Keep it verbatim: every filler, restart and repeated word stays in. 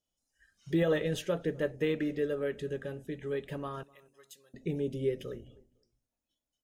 Bailey instructed that they be delivered to the Confederate command in Richmond immediately.